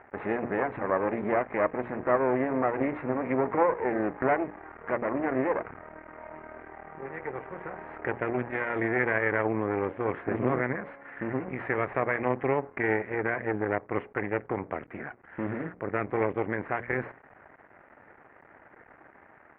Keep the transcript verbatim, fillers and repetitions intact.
Presidente Salvador Illa, que ha presentado hoy en Madrid, si no me equivoco, el plan Cataluña Lidera. Oye, que dos cosas. Cataluña Lidera era uno de los dos eslóganes uh-huh. y se basaba en otro que era el de la prosperidad compartida. Uh-huh. Por tanto, los dos mensajes